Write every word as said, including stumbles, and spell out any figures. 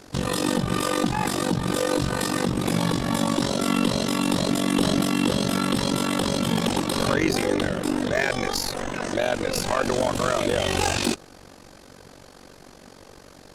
Crazy in there. Madness. Madness. Hard to walk around, yeah.